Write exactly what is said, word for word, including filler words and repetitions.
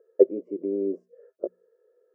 like E T Bs,